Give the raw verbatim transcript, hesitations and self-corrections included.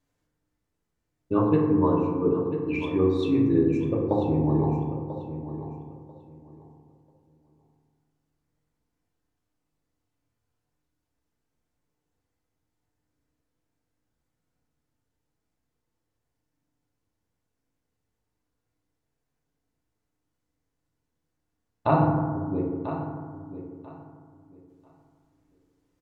Et en fait, moi, je, je suis au sud, et je suis pas dans le nord. Ah, oui.